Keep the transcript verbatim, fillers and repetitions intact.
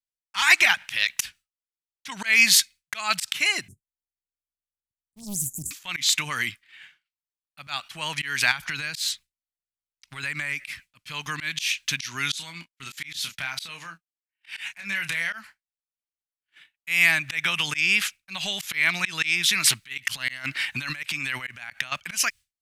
I got picked to raise God's kid. Funny story. About twelve years after this, where they make a pilgrimage to Jerusalem for the Feast of Passover, and they're there, and they go to leave, and the whole family leaves. You know, it's a big clan, and they're making their way back up, and it's like